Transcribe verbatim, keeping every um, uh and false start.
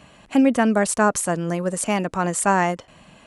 Henry Dunbar stopped suddenly with his hand upon his side.